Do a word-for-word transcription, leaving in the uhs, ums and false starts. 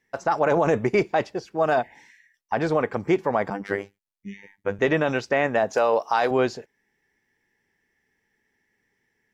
That's not what I want to be. I just want to, I just want to compete for my country. But they didn't understand that. So I was